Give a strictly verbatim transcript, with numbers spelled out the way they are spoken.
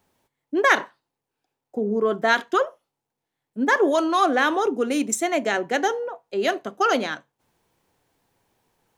Ndar ko wuro dartol. Ndar wonno laamorgo leydi Sénégal gadanno e yonta kolonyal.